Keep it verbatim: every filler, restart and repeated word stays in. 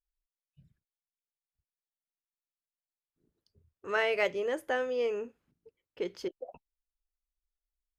Mae, gallinas también. Qué chido.